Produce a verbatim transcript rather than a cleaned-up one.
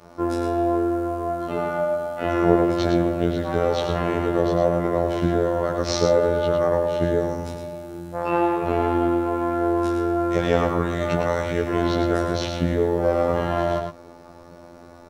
Whatever type of music does for me, because I really don't feel like a savage, and I don't feel any outrage when I hear music. I just feel uh,